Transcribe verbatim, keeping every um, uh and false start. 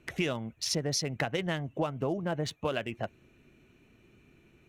acción se desencadenan cuando una despolarización